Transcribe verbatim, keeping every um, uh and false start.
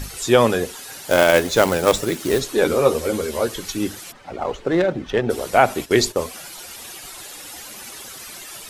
eh, diciamo le nostre richieste, allora dovremmo rivolgerci all'Austria dicendo: guardate, questo